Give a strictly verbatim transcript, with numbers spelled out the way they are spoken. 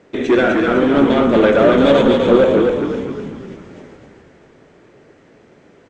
jiraan xanuuno maanta la yidhaahdo maradu tawaxud